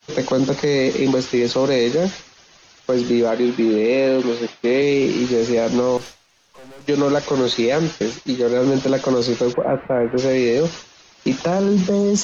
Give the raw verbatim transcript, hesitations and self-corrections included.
Te cuento que investigué sobre ella, pues vi varios videos, no sé qué, y yo decía, no, yo no la conocía antes, y yo realmente la conocí fue a través de ese video, y tal vez